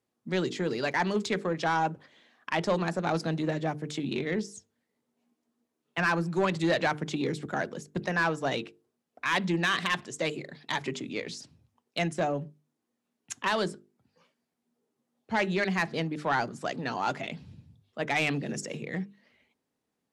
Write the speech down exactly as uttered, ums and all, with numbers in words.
really, truly. Like, I moved here for a job. I told myself I was going to do that job for two years. And I was going to do that job for two years regardless. But then I was like, I do not have to stay here after two years. And so I was probably a year and a half in before I was like, no, okay, like I am going to stay here.